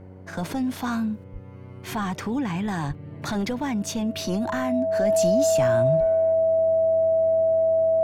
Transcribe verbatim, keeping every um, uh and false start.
和芬芳，法图来了，捧着万千平安和吉祥。